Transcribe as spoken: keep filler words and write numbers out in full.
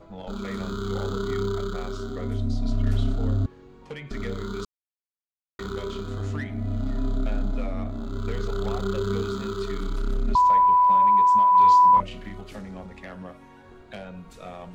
Well, made on to all of you, my master brothers and sisters, for putting together this convention for free. And uh, there's a lot that goes into this type of planning. It's not just a bunch of people turning on the camera and um,